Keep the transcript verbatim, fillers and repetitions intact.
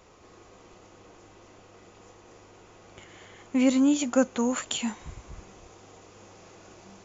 вернись к готовке